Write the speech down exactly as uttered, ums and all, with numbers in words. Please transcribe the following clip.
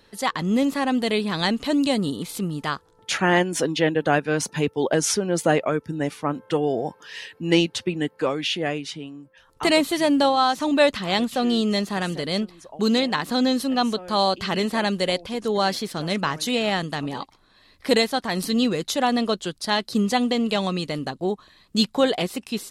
하지 않는 사람들을 향한 편견이 있습니다. Trans and gender diverse people, as soon as they open their front door, need to be negotiating. 트랜스젠더와 성별 다양성이 있는 사람들은 문을 나서는 순간부터 다른 사람들의 태도와 시선을 마주해야 한다며 그래서 단순히 외출하는 것조차 긴장된 경험이 된다고 니콜 에스퀴스